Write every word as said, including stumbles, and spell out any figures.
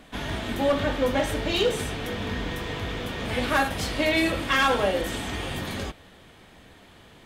You all have your recipes. You have two hours.